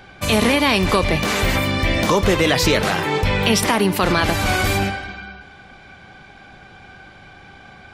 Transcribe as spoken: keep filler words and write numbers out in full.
Herrera en COPE. COPE de la Sierra. Estar informado.